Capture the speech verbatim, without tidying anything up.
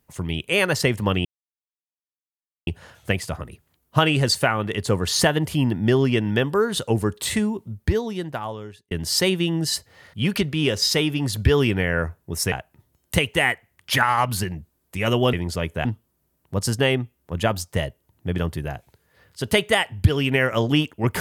for me, and I saved money thanks to Honey. Honey has found its over seventeen million members, over two billion dollars in savings. You could be a savings billionaire with that. Take that, Jobs, and the other one, savings like that. What's his name? Well, Jobs is dead. Maybe don't do that. So take that, billionaire elite. We're